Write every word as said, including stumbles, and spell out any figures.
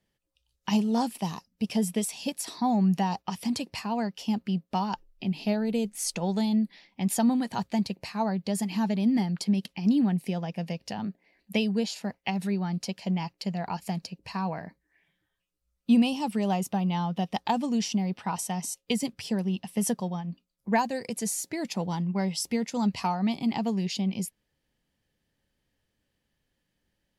I love that because this hits home that authentic power can't be bought, inherited, stolen, and someone with authentic power doesn't have it in them to make anyone feel like a victim. They wish for everyone to connect to their authentic power. You may have realized by now that the evolutionary process isn't purely a physical one. Rather, it's a spiritual one where spiritual empowerment and evolution is